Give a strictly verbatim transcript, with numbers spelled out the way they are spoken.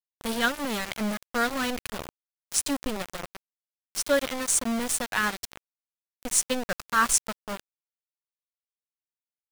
The young man in the fur-lined coat, stooping a little, stood in a submissive attitude, his finger clasped before him.